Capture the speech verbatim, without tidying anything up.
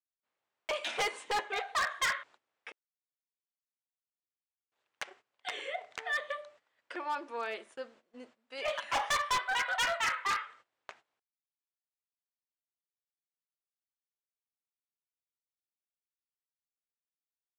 It's a Come on, boy. It's a bit.